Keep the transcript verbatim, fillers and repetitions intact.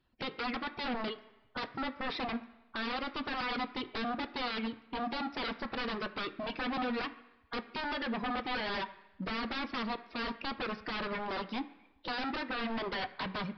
എഴുപത്തിയൊന്നിൽ പത്മഭൂഷണം, ആയിരത്തി തൊള്ളായിരത്തി എൺപത്തിയേഴിൽ ഇന്ത്യൻ ചലച്ചിത്ര രംഗത്തെ മികവിനുള്ള അത്യുന്നത ബഹുമതിയായ ദാദാ സാഹേബ് ഫാൽക്കെ പുരസ്കാരവും നൽകി കേന്ദ്ര ഗവൺമെന്റ് അദ്ദേഹത്തെ